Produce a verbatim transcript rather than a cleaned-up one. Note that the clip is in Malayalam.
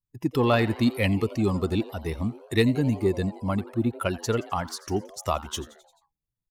ആയിരത്തി തൊള്ളായിരത്തി എൺപത്തിയൊൻപതിൽ അദ്ദേഹം Ranganiketan Manipuri cultural arts troupe സ്ഥാപിച്ചു.